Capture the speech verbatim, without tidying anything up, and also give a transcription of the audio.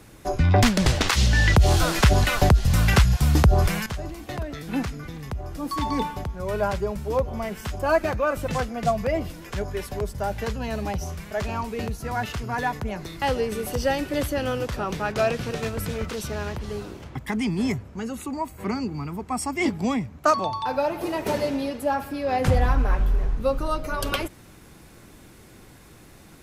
Consegui. Meu olho ardeu um pouco, mas será que agora você pode me dar um beijo? Meu pescoço tá até doendo, mas pra ganhar um beijo seu, eu acho que vale a pena. É, Luísa, você já impressionou no campo, agora eu quero ver você me impressionar na academia. Academia? Mas eu sou mó frango, mano, eu vou passar vergonha. Tá bom. Agora aqui na academia o desafio é zerar a máquina. Vou colocar o mais...